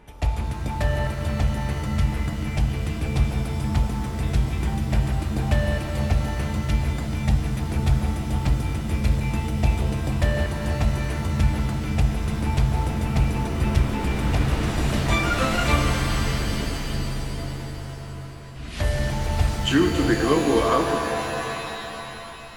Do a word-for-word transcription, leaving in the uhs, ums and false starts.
Due to the global outbreak,